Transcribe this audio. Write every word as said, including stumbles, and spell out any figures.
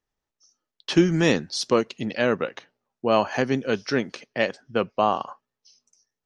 Two men spoke in Arabic while having a drink at the bar.